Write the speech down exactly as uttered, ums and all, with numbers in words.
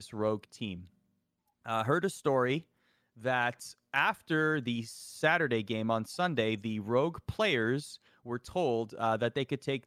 this rogue team. Uh, heard a story that after the Saturday game on Sunday, the rogue players were told uh, that they could take